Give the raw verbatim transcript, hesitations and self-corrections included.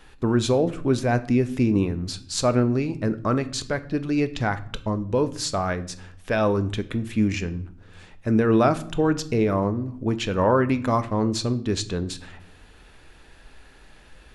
The result was that the Athenians, suddenly and unexpectedly attacked on both sides, fell into confusion, and there left towards Eion, which had already got on some distance,